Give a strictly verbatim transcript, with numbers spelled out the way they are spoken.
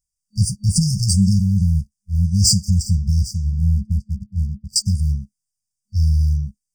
I feel like as we get older, uh, less interest in death and more in discovering. Um,